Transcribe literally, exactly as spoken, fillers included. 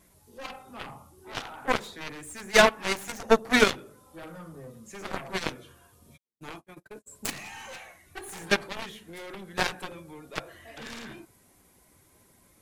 Yapma. Boş verin. Siz yapmayın. Siz okuyun. Canım benim. Siz okuyun. Ne yapıyorsun kız? Sizle konuşmuyorum. Bülent Hanım burada.